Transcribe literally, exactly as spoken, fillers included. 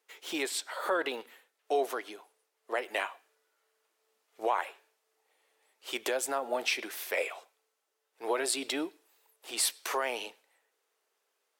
He is hurting over you right now. Why? He does not want you to fail. And what does he do? He's praying